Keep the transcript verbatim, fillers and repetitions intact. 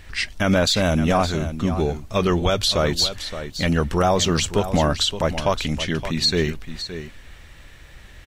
M S N, Yahoo, Google, other websites, and your browser's bookmarks by talking to your P C.